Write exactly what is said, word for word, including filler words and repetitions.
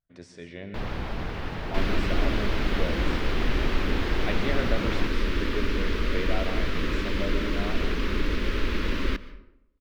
decision on this album was I can't remember specifically where it played out on I Need Somebody or not.